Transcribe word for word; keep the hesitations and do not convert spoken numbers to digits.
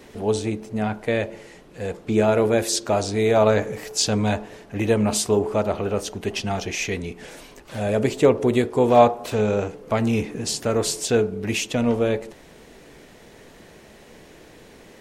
vozit nějaké P R-ové vzkazy, ale chceme lidem naslouchat a hledat skutečná řešení. Já bych chtěl poděkovat paní starostce Blišťanové,